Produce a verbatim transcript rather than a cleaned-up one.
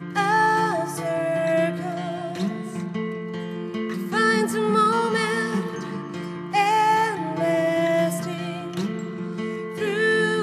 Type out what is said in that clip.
of circles, finds a moment and lasting through